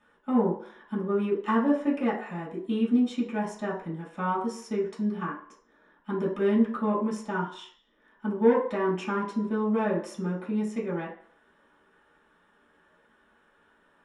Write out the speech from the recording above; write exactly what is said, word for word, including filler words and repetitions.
Oh, and will you ever forget her the evening she dressed up in her father's suit and hat, and the burned cork moustache, and walked down Tritonville Road smoking a cigarette?